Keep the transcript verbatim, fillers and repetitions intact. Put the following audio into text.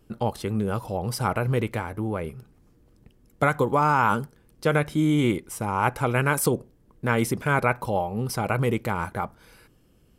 ออกเฉียงเหนือของสหรัฐอเมริกาด้วยปรากฏว่าเจ้าหน้าที่สาธารณสุขในสิบห้ารัฐของสหรัฐอเมริกาครับ